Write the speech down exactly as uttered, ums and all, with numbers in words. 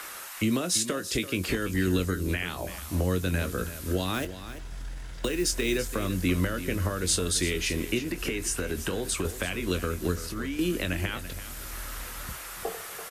You must start taking care of your liver now, more than ever. Why? Latest data from the American Heart Association indicates that adults with fatty liver were three and a half